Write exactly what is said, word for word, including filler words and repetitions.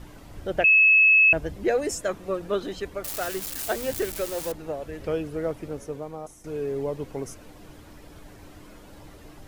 No tak, nawet Białystok może się pochwalić, a nie tylko Nowodwory. To jest droga finansowana z Ładu Polskiego.